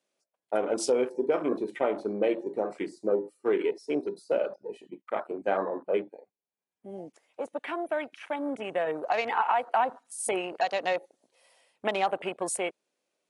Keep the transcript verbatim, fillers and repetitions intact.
Um, and so if the government is trying to make the country smoke-free, it seems absurd that they should be cracking down on vaping. Mm. It's become very trendy, though. I mean, I, I see, I don't know if many other people see it